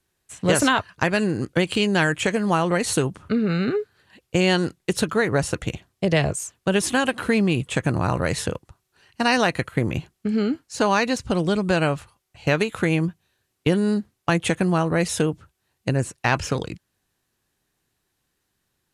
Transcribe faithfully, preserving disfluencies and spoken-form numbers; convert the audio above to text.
Listen yes. up. I've been making our chicken wild rice soup, mm-hmm. and it's a great recipe. It is. But it's not a creamy chicken wild rice soup, and I like a creamy. Mm-hmm. So I just put a little bit of heavy cream in my chicken wild rice soup, and it's absolutely